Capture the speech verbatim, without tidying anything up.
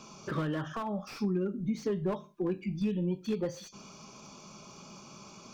La Fachhochschule Düsseldorf pour étudier le métier d'assistant.